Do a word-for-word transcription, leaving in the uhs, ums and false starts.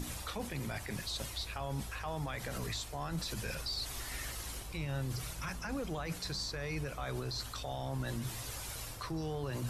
coping mechanisms. How, how am I going to respond to this? And I, I would like to say that I was calm and cool and